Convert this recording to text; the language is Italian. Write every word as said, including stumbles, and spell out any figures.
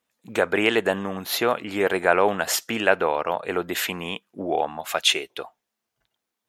Gabriele D'Annunzio gli regalò una spilla d'oro e lo definì "uomo faceto".